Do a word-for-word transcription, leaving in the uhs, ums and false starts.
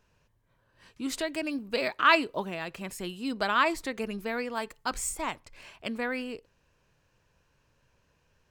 You start getting very, I, okay, I can't say you, but I start getting very like upset and very